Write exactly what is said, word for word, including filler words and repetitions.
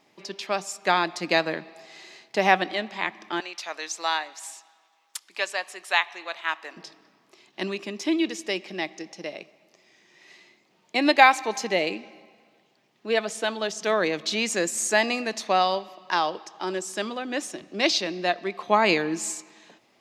to trust God together, to have an impact on each other's lives, because that's exactly what happened. And we continue to stay connected today. In the gospel today, we have a similar story of Jesus sending the twelve out on a similar mission that requires